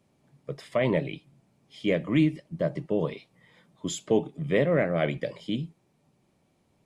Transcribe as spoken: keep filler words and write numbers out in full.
But finally, he agreed that the boy, who spoke better Arabic than he